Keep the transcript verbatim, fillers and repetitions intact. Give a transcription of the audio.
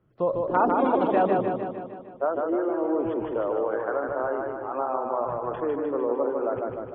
to taas ma qashado taas iyadana way sugtaa way xiran tahay ana ma qorsheyn loo bari laakiin